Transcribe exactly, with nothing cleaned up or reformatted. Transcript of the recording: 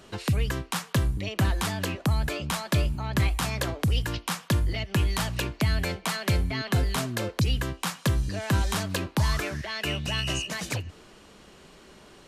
a freak. Babe, I love you all day, all day, all night and all week. Let me love you down and down and down, a little go deep. Girl, I love you round and round and round, that's my technique.